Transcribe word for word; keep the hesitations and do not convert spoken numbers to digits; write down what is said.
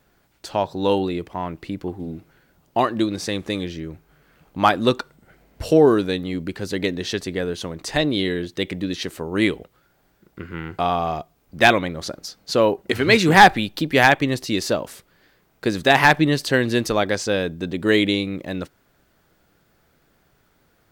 talk lowly upon people who aren't doing the same thing as you, might look poorer than you because they're getting this shit together. So in ten years, they could do this shit for real. Mm-hmm. Uh, that don't make no sense. So if it makes you happy, keep your happiness to yourself. Because if that happiness turns into, like I said, the degrading and the